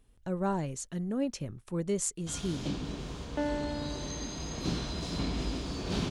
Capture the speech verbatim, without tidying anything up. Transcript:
Arise, anoint him, for this is he.